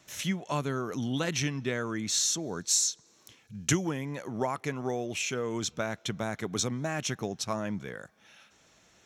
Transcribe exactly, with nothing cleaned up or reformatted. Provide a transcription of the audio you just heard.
few other legendary sorts doing rock and roll shows back to back. It was a magical time there.